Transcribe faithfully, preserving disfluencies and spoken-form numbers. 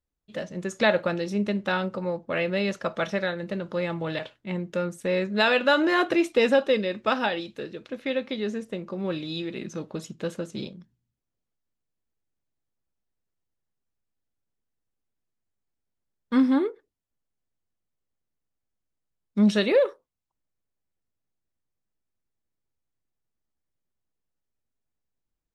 Entonces, claro, cuando ellos intentaban como por ahí medio escaparse, realmente no podían volar. Entonces, la verdad me da tristeza tener pajaritos. Yo prefiero que ellos estén como libres o cositas así. Ujú. ¿En serio?